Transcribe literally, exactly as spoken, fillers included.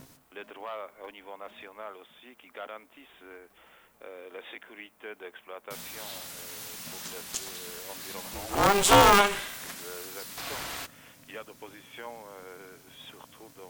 les droits au niveau national aussi qui garantissent euh, euh, la sécurité d'exploitation euh, pour l'environnement des habitants. Il y a d'opposition euh, surtout dans